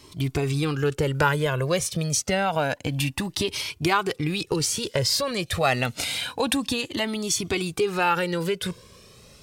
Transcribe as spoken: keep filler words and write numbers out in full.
du pavillon de l'hôtel Barrière, le Westminster euh, du Touquet, garde lui aussi euh, son étoile. Au Touquet, la municipalité va rénover tout